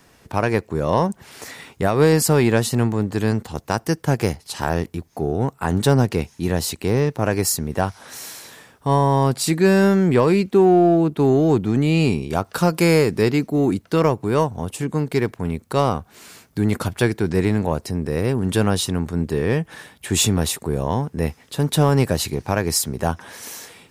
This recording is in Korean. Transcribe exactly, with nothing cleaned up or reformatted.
바라겠고요. 야외에서 일하시는 분들은 더 따뜻하게 잘 입고 안전하게 일하시길 바라겠습니다. 어, 지금 여의도도 눈이 약하게 내리고 있더라고요. 어, 출근길에 보니까 눈이 갑자기 또 내리는 것 같은데 운전하시는 분들 조심하시고요. 네, 천천히 가시길 바라겠습니다.